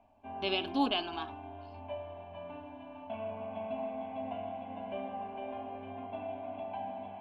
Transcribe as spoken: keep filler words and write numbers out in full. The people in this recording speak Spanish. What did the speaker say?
de verdura nomás.